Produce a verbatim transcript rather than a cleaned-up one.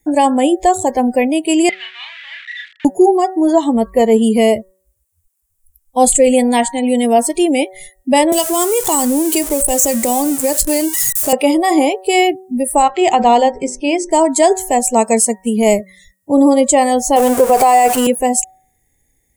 मई तक खत्म करने के लिए हुकूमत मुज़ाहमत कर रही है। ऑस्ट्रेलियन नेशनल यूनिवर्सिटी में बैनुल-अक़वामी कानून के प्रोफेसर डॉन ब्रेथवेल का कहना है कि विफाकी अदालत इस केस का जल्द फैसला कर सकती है। उन्होंने चैनल सेवन को बताया कि ये फैसला